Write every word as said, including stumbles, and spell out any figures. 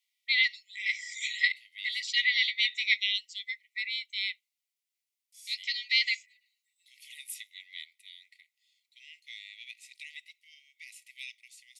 Nelle serie di alimenti che mangi, i miei preferiti, anche non vede. Principalmente anche. Comunque, vabbè, se trovi tipo, beh, se ti va la prossima